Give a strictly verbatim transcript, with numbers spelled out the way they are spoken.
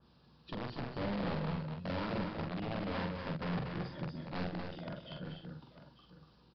Joseph